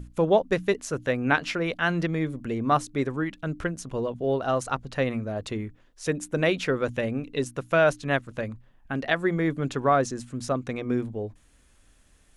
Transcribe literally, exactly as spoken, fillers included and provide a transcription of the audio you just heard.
For what befits a thing naturally and immovably must be the root and principle of all else appertaining thereto, since the nature of a thing is the first in everything, and every movement arises from something immovable.